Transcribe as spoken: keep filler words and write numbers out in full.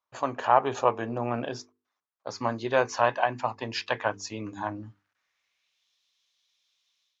von Kabelverbindungen ist, dass man jederzeit einfach den Stecker ziehen kann.